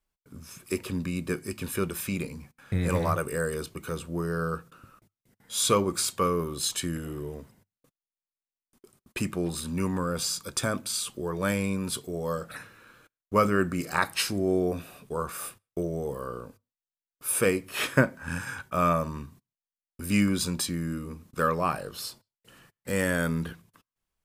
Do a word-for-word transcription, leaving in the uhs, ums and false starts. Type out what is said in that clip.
it can be it can feel defeating mm-hmm. in a lot of areas because we're so exposed to people's numerous attempts or lanes, or whether it be actual or or fake um, views into their lives. And